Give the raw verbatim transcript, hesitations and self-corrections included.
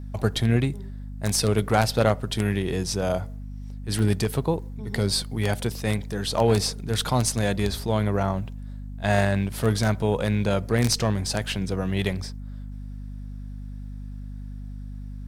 opportunity, and so to grasp that opportunity is uh, is really difficult mm-hmm. because we have to think. There's always there's constantly ideas flowing around, and for example, in the brainstorming sections of our meetings,